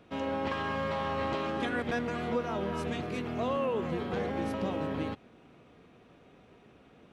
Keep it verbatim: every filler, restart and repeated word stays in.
Can't remember what I was thinking. Oh, the man is calling me.